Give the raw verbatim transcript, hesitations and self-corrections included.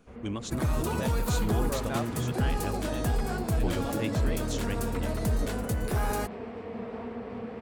We must not neglect the small stones that I held in, for your favor and strength.